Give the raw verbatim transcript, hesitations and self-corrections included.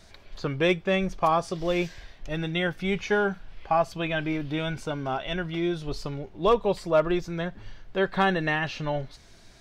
some big things possibly in the near future. Possibly going to be doing some uh, interviews with some local celebrities, and they're they're kind of national